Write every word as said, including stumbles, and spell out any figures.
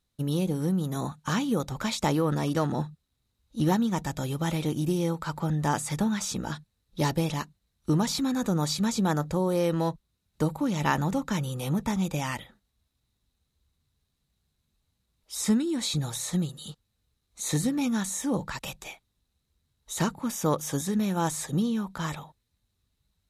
見える海の藍を溶かしたような色も、岩見潟と呼ばれる入り江を囲んだ瀬戸ヶ島、矢部良、馬島などの島々の東映も、どこやらのどかに眠たげである。住吉の隅に、スズメが巣をかけて、さこそスズメは住よかろう。